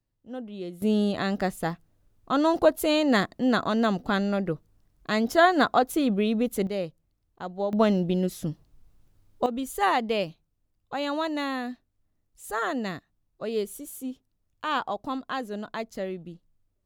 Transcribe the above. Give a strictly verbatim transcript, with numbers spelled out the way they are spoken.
no do yɛ zinn ankasa. Ɔno nkotsee na na ɔnam kwan no do. Ankyɛre na ɔtee biribi te dɛ aboɔbɔne bi no su. Obisaa dɛ, ɔyɛ wɔna? Saa na ɔyɛ sisi a ɔkɔm adze no akyɛre bi.